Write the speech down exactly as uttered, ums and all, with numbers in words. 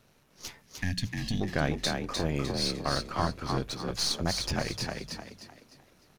Catamite clays are a composite of smectite